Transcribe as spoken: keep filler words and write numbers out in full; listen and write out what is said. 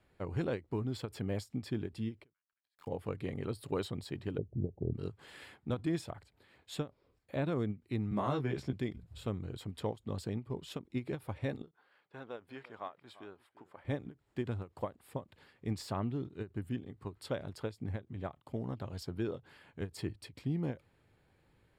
har jo heller ikke bundet sig til masten til, at de ikke kan for regeringen. Ellers tror jeg sådan set heller, at de har gået med. Når det er sagt, så er der jo en, en meget væsentlig del, som, som Torsten også er inde på, som ikke er forhandlet. Det havde været virkelig rart, hvis vi havde kunne forhandle det, der hedder Grøn Fond, en samlet øh, bevilling på treoghalvtreds komma fem milliarder kroner, der er reserveret øh, til, til klima